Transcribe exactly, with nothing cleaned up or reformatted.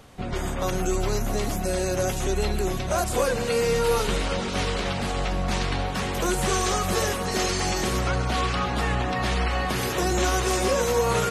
I'm doing things that I shouldn't do. At twenty-one, but so I'm fifteen, another year.